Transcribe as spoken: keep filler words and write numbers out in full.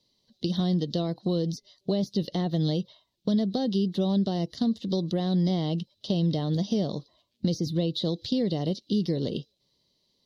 behind the dark woods west of Avonlea, when a buggy drawn by a comfortable brown nag came down the hill. Missus Rachel peered at it eagerly.